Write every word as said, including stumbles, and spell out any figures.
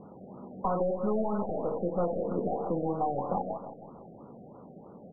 Or there's no one that would prefer to do that to you like that.